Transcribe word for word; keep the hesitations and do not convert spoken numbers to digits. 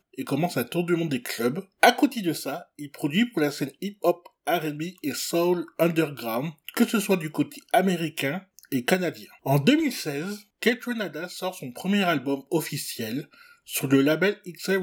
et commence un tour du monde des clubs. À côté de ça, il produit pour la scène hip-hop, R and B et soul underground, que ce soit du côté américain et canadien. En deux mille seize, Kate Renada sort son premier album officiel sur le label X L